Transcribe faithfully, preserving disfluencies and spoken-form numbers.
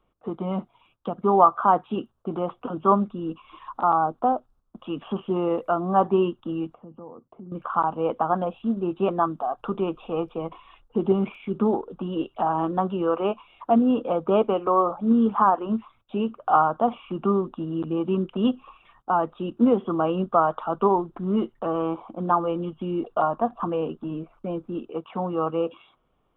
그데 갑조와 같이 그데 스톰기 아따 지수수 응아데기 저도 미카레 다가나 신레제 남다 투데 체제 그든 슈도 디 나기요레 아니 데벨로 니하링 직 아따 슈도기 레림티 지 뮤스 마이바 타도 그 나웨니지 아따 사메기 센시 총요레